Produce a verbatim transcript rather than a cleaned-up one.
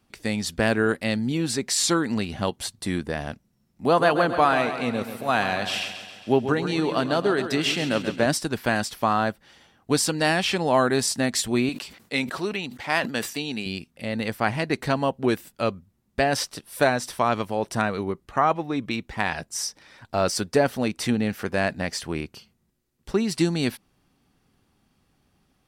things better, and music certainly helps do that. Well, that went by in a flash. We'll bring you another edition of the Best of the Fast Five with some national artists next week, including Pat Metheny. And if I had to come up with a best Fast Five of all time, it would probably be Pat's. Uh, so definitely tune in for that next week. Please do me a